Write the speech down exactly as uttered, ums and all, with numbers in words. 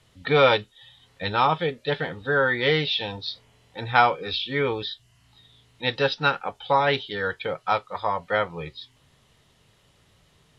good, and often different variations in how it's used, and it does not apply here to alcohol beverage.